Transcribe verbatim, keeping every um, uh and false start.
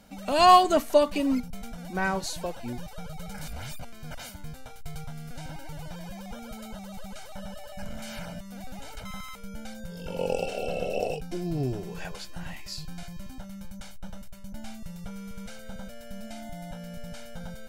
Oh, the fucking mouse. Fuck you. Oh, ooh, that was nice.